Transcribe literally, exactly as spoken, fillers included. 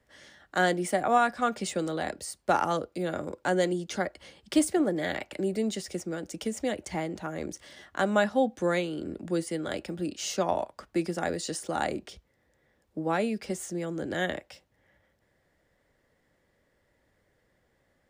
And he said, oh, I can't kiss you on the lips, but I'll, you know, and then he tried, he kissed me on the neck, and he didn't just kiss me once, he kissed me like ten times, and my whole brain was in like complete shock, because I was just like, why are you kissing me on the neck?